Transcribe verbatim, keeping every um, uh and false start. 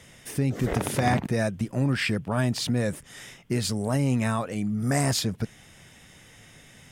think that the fact that the ownership, Ryan Smith, is laying out a massive